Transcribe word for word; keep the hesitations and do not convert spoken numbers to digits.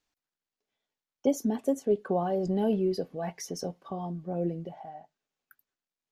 This method requires no use of waxes or palm rolling the hair.